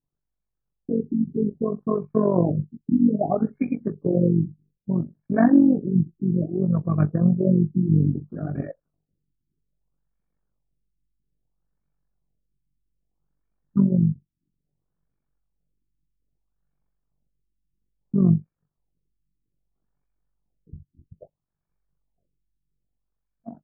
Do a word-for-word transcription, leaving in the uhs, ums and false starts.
そうそうそうそう。もうあるしぎてと、もう何に生きるのかが全然生きるんですよ、あれ。うん、うん。